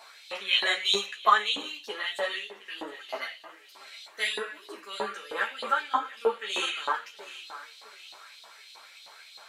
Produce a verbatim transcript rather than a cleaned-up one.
Jelenít a négykilatelőkre. De ő úgy gondolja, hogy vannak problémák.